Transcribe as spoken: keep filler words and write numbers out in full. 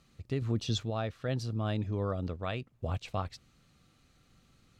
which is why friends of mine who are on the right watch Fox.